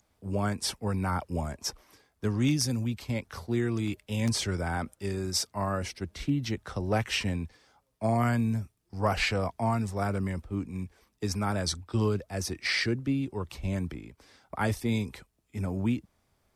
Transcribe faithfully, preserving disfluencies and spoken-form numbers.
once or not once. The reason we can't clearly answer that is our strategic collection on Russia, on Vladimir Putin, is not as good as it should be or can be. I think, you know, we